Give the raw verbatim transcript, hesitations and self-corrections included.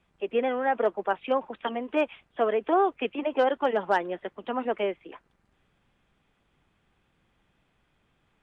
que tienen una preocupación justamente, sobre todo, que tiene que ver con los baños. Escuchamos lo que decía.